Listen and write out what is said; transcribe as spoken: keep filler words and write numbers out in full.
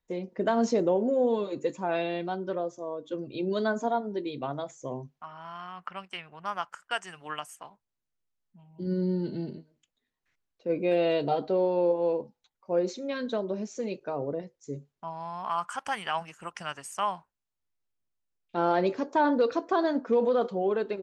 네, 그 당시에 너무 이제 잘 만들어서 좀 입문한 사람들이 많았어. 아, 그런 게임이구나. 나 그까지는 몰랐어. 음, 음, 음. 음. 되게 나도 거의 십 년 정도 했으니까 오래 했지. 어, 아, 카탄이 나온 게 그렇게나 됐어? 아, 아니, 카타한도, 카타는 그거보다 더 오래된